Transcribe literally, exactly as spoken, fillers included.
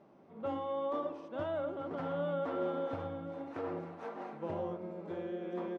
داشتم